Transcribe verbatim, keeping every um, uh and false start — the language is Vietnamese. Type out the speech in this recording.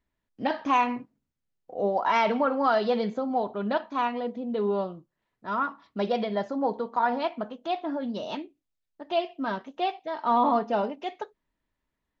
Nấc thang. Ồ, à đúng rồi đúng rồi, gia đình số một rồi nấc thang lên thiên đường. Đó, mà gia đình là số một tôi coi hết, mà cái kết nó hơi nhảm. Cái kết mà cái kết đó, ồ trời, cái kết tức.